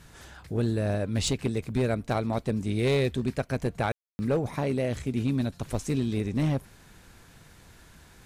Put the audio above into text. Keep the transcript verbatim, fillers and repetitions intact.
والمشاكل الكبيرة متاع المعتمديات وبطاقة التعليم ملوحة إلى آخره من التفاصيل اللي ريناها